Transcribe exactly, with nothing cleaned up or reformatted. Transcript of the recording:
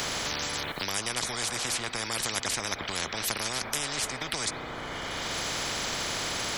Mañana jueves diecisiete de marzo en la Casa de la Cultura de Ponferrada, el Instituto de...